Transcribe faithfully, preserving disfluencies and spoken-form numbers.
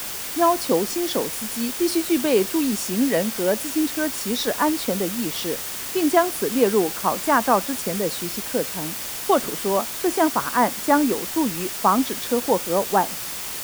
要求新手司机必须具备注意行人和自行车骑士安全的意识，并将此列入考驾照之前的学习课程。霍楚说，这项法案将有助于防止车祸和晚